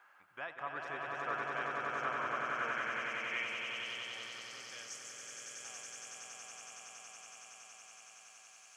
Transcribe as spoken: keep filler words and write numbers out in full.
That conversation started back in the summer when the building